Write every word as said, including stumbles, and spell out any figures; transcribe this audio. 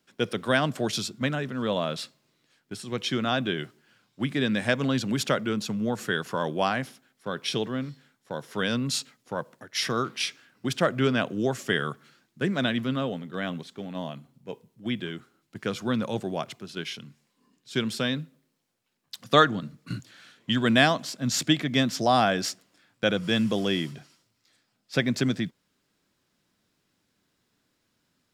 that the ground forces may not even realize. This is what you and I do. We get in the heavenlies and we start doing some warfare for our wife, for our children, for our friends, for our, our church. We start doing that warfare. They may not even know on the ground what's going on, but we do because we're in the overwatch position. See what I'm saying? Third one, you renounce and speak against lies that have been believed. Second Timothy